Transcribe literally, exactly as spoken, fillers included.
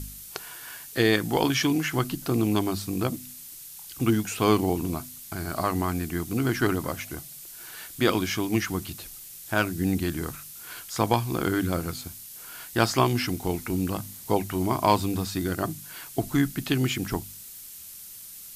E, bu alışılmış vakit tanımlamasında Duyuk Sağıroğlu'na e, armağan ediyor bunu ve şöyle başlıyor. Bir alışılmış vakit, her gün geliyor. Sabahla öğle arası. Yaslanmışım koltuğumda, koltuğuma, ağzımda sigaram. Okuyup bitirmişim çok